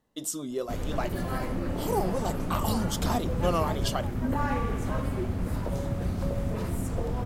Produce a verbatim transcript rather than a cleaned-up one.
Too, you're like, you're like, hold on, we're like, I almost got it. No, no, I didn't try to.